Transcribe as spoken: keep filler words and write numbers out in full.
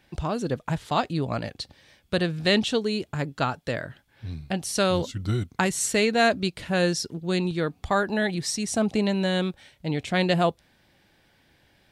positive. I fought you on it, but eventually I got there. Mm. And so yes, you did. I say that because when your partner, you see something in them and you're trying to help,